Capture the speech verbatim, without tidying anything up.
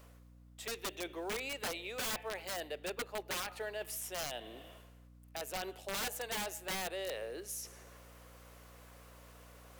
To the degree that you apprehend a biblical doctrine of sin, as unpleasant as that is,